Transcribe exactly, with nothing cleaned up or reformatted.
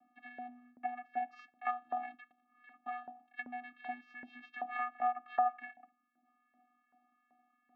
In many cases, you still have that in pocket.